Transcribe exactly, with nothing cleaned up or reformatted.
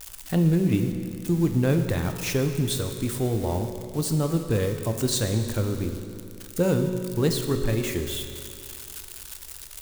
And Moody, who would no doubt show himself before long, was another bird of the same covey, though less rapacious.